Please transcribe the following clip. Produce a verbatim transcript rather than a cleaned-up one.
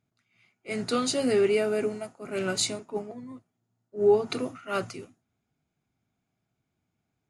Entonces debería haber una correlación con uno u otro ratio.